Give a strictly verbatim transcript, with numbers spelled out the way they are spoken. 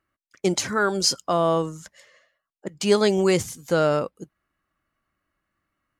in terms of dealing with the